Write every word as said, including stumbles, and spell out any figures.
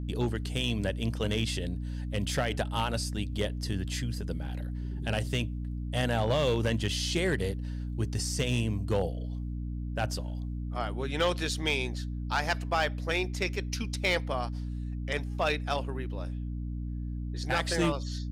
He overcame that inclination and tried to honestly get to the truth of the matter. And I think N L O then just shared it with the same goal. That's all. All right, well, you know what this means. I have to buy a plane ticket to Tampa and fight El Horrible. There's nothing Actually, else.